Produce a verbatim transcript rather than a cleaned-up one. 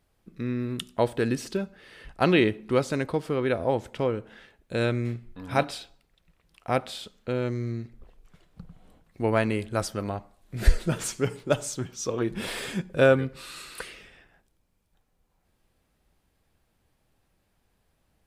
mh, auf der Liste. André, du hast deine Kopfhörer wieder auf, toll. Ähm, mhm. Hat, hat, ähm, wobei, nee, lassen wir mal. lassen wir, lassen wir, sorry. Ähm,